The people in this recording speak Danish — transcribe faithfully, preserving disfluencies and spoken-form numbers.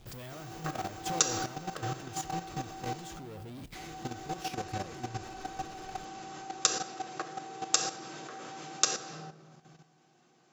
Clara, hun var tolv år gammel, da hun blev skudt i et bandeskyderi i Botsjoka i